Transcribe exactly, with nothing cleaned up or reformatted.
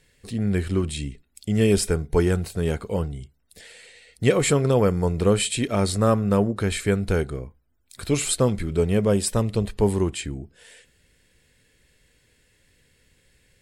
innych ludzi i nie jestem pojętny jak oni. Nie osiągnąłem mądrości, a znam naukę świętego. Któż wstąpił do nieba i stamtąd powrócił?